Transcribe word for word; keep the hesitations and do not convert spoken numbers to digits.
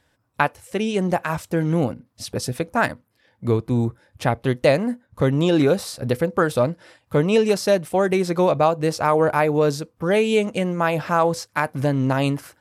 At three in the afternoon, specific time. Go to chapter ten, Cornelius, a different person. Cornelius said, four days ago about this hour, I was praying in my house at the ninth